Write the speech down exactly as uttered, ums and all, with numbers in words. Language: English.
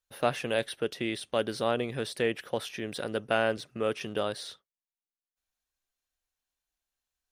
fashion expertise by designing her stage costumes and the band's merchandise.